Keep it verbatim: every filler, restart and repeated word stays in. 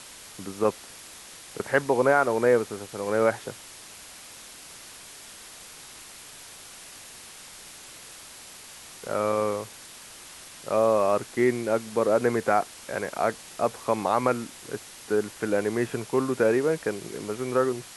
بالظبط. بتحب اغنيه عن اغنيه بس مش عشان اغنيه وحشه. اه. اه اركين اكبر انمي تع... يعني أك... اضخم عمل في الانيميشن كله تقريبا كان Imagine Dragons.